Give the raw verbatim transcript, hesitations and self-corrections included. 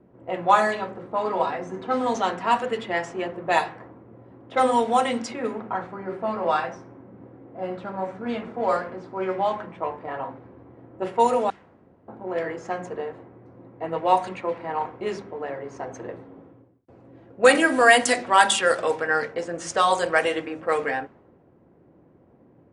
and wiring up the photo eyes. The terminal's on top of the chassis at the back. Terminal one and two are for your photo eyes, and terminal three and four is for your wall control panel. The photo eye is polarity sensitive, and the wall control panel is polarity sensitive. When your Marantec garage door opener is installed and ready to be programmed,